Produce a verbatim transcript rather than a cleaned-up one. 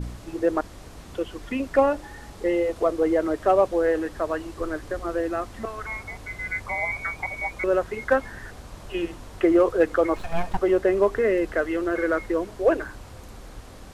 y de mantenimiento de su finca. Eh, cuando ella no estaba, pues él estaba allí con el tema de las flores, de la finca, y que yo, el conocimiento que yo tengo que, que había una relación buena.